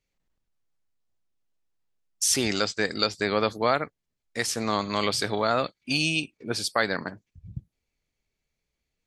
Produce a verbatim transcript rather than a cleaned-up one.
Sí, los de, los de God of War, ese no, no los he jugado. Y los Spider-Man.